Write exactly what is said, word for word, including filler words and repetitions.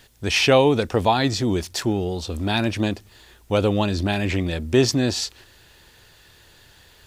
the show that provides you with tools of management, whether one is managing their business,